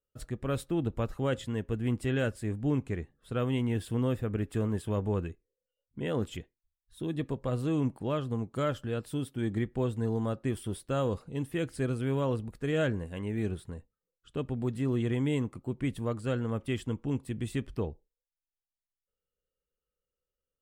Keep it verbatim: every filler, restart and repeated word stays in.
простуда, подхваченная под вентиляцией в бункере, в сравнении с вновь обретенной свободой. Мелочи. Судя по позывам к влажному кашлю и отсутствию гриппозной ломоты в суставах, инфекция развивалась бактериальной, а не вирусной, что побудило Еремеенко купить в вокзальном аптечном пункте бисептол.